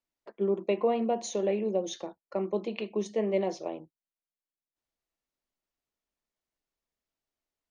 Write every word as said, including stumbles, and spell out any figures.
Lurpeko hainbat solairu dauzka, kanpotik ikusten denaz gain.